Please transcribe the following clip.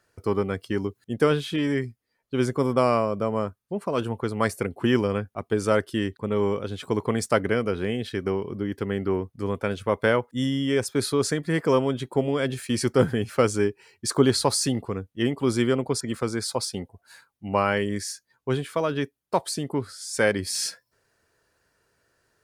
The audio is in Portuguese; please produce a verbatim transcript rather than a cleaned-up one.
toda naquilo. Então a gente... de vez em quando dá, dá uma... Vamos falar de uma coisa mais tranquila, né? Apesar que quando a gente colocou no Instagram da gente do, do, e também do, do Lanterna de Papel, e as pessoas sempre reclamam de como é difícil também fazer, escolher só cinco, né? Eu, inclusive, eu não consegui fazer só cinco. Mas hoje a gente fala de top cinco séries.